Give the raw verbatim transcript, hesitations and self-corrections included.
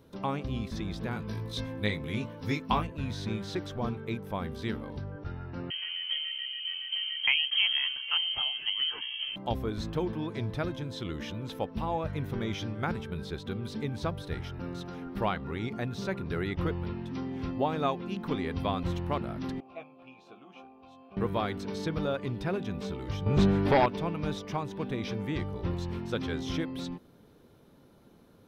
I E C standards, namely the I E C six one eight five zero. Offers total intelligent solutions for power information management systems in substations, primary and secondary equipment, while our equally advanced product, M P Solutions, provides similar intelligent solutions for autonomous transportation vehicles such as ships,